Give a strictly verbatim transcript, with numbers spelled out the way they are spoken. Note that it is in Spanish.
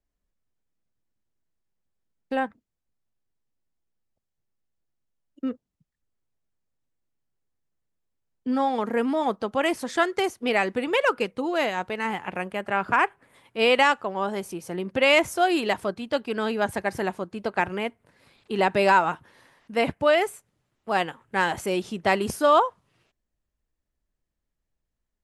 Claro. Mm, No, remoto. Por eso, yo antes, mira, el primero que tuve apenas arranqué a trabajar era, como vos decís, el impreso y la fotito que uno iba a sacarse la fotito carnet y la pegaba. Después, bueno, nada, se digitalizó.